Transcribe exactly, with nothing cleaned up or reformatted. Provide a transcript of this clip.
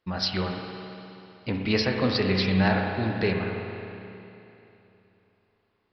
Información. Empieza con seleccionar un tema.